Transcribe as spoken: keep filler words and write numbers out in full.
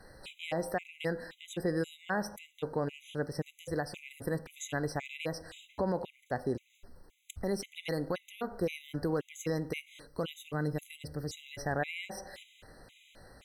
Esta reunión ha sucedido más tanto con representantes de las asociaciones profesionales agrarias como con CACIL. En ese primer encuentro que mantuvo el presidente con las organizaciones profesionales agrarias,